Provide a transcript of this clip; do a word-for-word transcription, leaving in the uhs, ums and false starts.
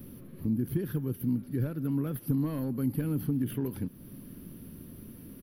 Von der Fiche, was du mit gehört am letzten Mal, beim Kennen von den Schluchen.